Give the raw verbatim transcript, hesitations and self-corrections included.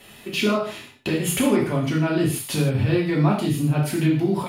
Der Historiker und Journalist Helge Mathiesen hat zu dem Buch